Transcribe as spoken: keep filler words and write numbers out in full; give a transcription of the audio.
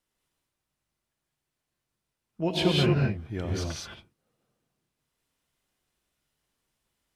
What's your name? He asked.